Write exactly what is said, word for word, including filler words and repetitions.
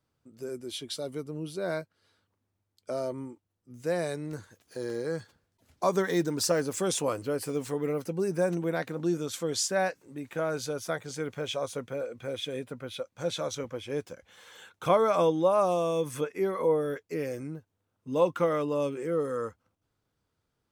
the the Shiksav Yodam Huzeh, um, then uh, other Edom besides the first ones, right? So therefore we don't have to believe. Then we're not going to believe those first set because uh, it's not considered Pesha Asar Pesha Hiter Pesha Asar Pesha Hiter. Kara alav ir or in lo kara alav ir